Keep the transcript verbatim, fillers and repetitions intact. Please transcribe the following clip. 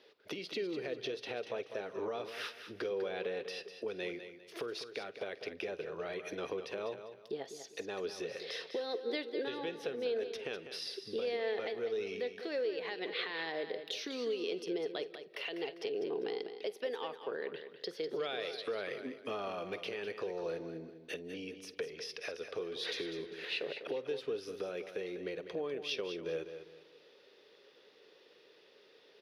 These two had just had like that rough go at it when they first got back together, right, in the hotel? Yes. And that was it. Well, there's, there's no, been some I mean, attempts, but, yeah, but really... They clearly haven't had a truly intimate, like, like connecting moment. It's been awkward, to say the least. Right, right. Uh, mechanical and, and needs-based, as opposed to... Sure. Well, this was like they made a point of showing the...